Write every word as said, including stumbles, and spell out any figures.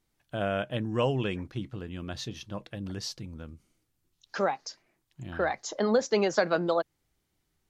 uh, enrolling people in your message, not enlisting them. Correct. Yeah. Correct. Enlisting is sort of a military